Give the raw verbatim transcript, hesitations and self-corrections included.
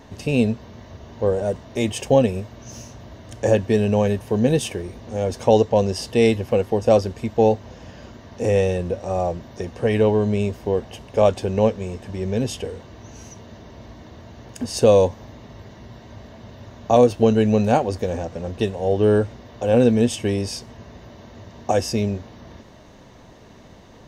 nineteen, or at age twenty, I had been anointed for ministry. I was called up on this stage in front of four thousand people, and um, they prayed over me for God to anoint me to be a minister. So I was wondering when that was going to happen. I'm getting older, and out of the ministries, I seem